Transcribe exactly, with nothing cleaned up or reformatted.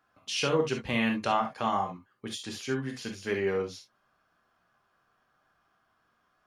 shuttle japan dot com, which distributes its videos